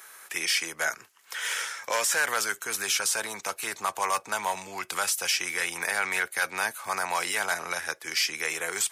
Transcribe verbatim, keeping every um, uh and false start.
tésében. A szervezők közlése szerint a két nap alatt nem a múlt veszteségein elmélkednek, hanem a jelen lehetőségeire összpontosítanak.